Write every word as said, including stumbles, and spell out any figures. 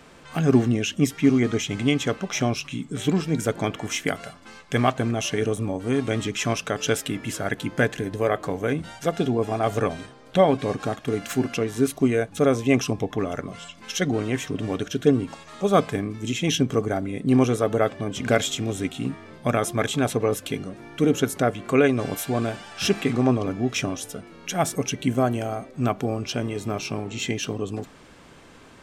ale również inspiruje do sięgnięcia po książki z różnych zakątków świata. Tematem naszej rozmowy będzie książka czeskiej pisarki Petry Dworakowej zatytułowana Wrony. To autorka, której twórczość zyskuje coraz większą popularność, szczególnie wśród młodych czytelników. Poza tym w dzisiejszym programie nie może zabraknąć garści muzyki oraz Marcina Sobalskiego, który przedstawi kolejną odsłonę szybkiego monologu o książce. Czas oczekiwania na połączenie z naszą dzisiejszą rozmową